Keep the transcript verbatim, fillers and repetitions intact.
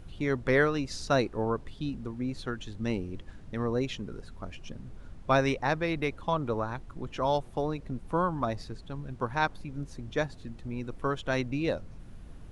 here barely cite or repeat the researches made in relation to this question by the Abbé de Condillac, which all fully confirmed my system and perhaps even suggested to me the first idea